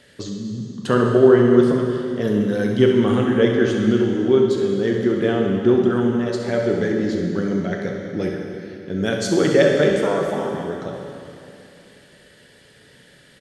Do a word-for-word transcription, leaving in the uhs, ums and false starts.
Turn a bore in with them and uh, give them a hundred acres in the middle of the woods, and they'd go down and build their own nest, have their babies, and bring them back up later. And that's the way Dad paid for our farm, I recall.